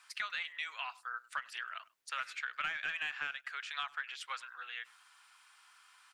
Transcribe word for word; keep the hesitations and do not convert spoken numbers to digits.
scaled a new offer from zero. So that's true. But I, I mean, I had a coaching offer. It just wasn't really a